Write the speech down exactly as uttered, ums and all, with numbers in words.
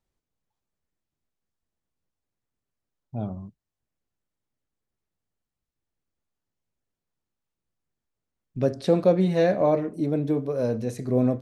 हाँ। बच्चों का भी है और इवन जो ब- जैसे ग्रोन अप